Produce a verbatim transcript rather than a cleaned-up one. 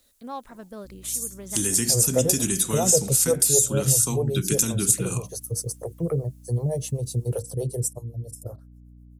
Les extrémités de l'étoile sont faites sous la forme de pétales de fleurs.